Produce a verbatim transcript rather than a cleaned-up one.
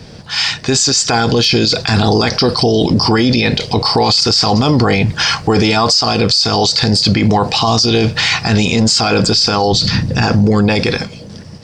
This establishes an electrical gradient across the cell membrane where the outside of cells tends to be more positive and the inside of the cells uh, more negative.